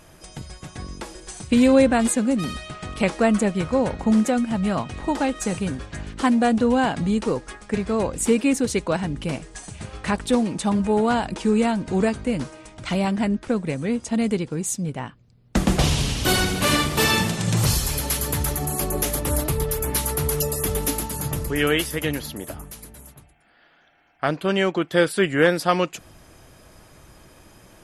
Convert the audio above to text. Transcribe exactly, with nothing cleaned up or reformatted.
브이오에이 방송은 객관적이고 공정하며 포괄적인 한반도와 미국 그리고 세계 소식과 함께 각종 정보와 교양, 오락 등 다양한 프로그램을 전해드리고 있습니다. 브이오에이 세계뉴스입니다. 안토니오 구테르스 유엔 사무총